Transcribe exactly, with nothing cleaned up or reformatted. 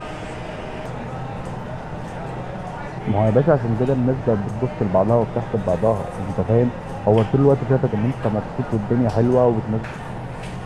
ما هو يا باشا عشان كده الناس بقت بتبص لبعضها وبتحسب بعضها، انت فاهم؟ هو طول الوقت شايفك ان انت مبسوط والدنيا حلوه وبتنزل